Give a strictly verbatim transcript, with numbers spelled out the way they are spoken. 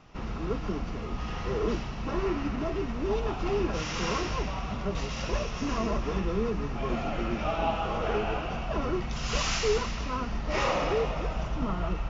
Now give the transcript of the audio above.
looking to. Oh. Well, you'd let it win a favor, of course. Of course not. No, it's locked off tomorrow.